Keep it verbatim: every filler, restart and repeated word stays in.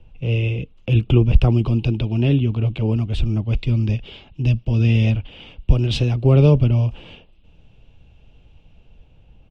Eh, el club está muy contento con él. Yo creo que bueno, que es una cuestión de, de poder ponerse de acuerdo, pero